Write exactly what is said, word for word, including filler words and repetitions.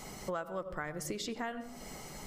the level of privacy she had.